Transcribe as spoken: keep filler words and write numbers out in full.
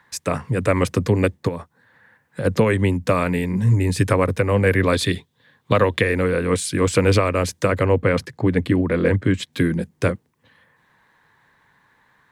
ja tämmöistä tunnettua toimintaa, niin, niin sitä varten on erilaisia varokeinoja, joissa, joissa ne saadaan sitten aika nopeasti kuitenkin uudelleen pystyyn, että